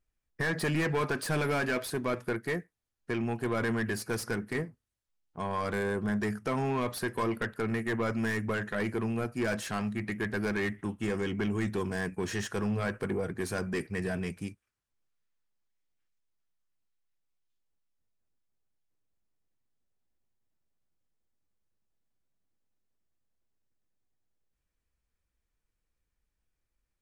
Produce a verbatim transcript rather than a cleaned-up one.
खैर चलिए, बहुत अच्छा लगा आज आपसे बात करके, फिल्मों के बारे में डिस्कस करके। और अ, मैं देखता हूँ, आपसे कॉल कट करने के बाद मैं एक बार ट्राई करूंगा कि आज शाम की टिकट अगर रेड टू की अवेलेबल हुई तो मैं कोशिश करूंगा आज परिवार के साथ देखने जाने की।